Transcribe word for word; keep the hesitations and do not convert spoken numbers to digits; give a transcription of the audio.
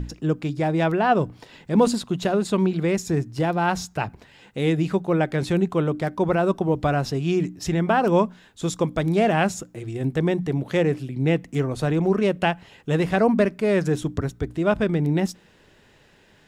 lo que ya había hablado. Hemos escuchado eso mil veces, ya basta. Eh, dijo con la canción y con lo que ha cobrado como para seguir. Sin embargo, sus compañeras, evidentemente mujeres, Linet y Rosario Murrieta, le dejaron ver que desde su perspectiva femenina es